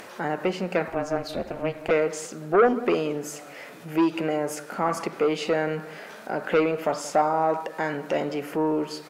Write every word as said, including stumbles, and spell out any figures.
And the patient can present with rickets, bone pains, weakness, constipation, uh, craving for salt and tangy foods,